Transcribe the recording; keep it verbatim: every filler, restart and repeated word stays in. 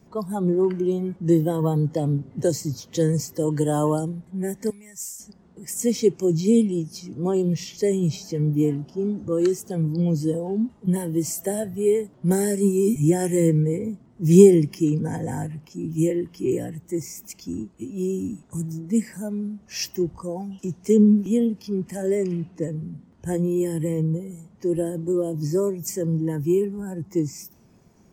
Kocham Lublin, bywałam tam dosyć często, grałam. Natomiast chcę się podzielić moim szczęściem wielkim, bo jestem w muzeum na wystawie Marii Jaremy, wielkiej malarki, wielkiej artystki i oddycham sztuką i tym wielkim talentem pani Jaremy, która była wzorcem dla wielu artystów.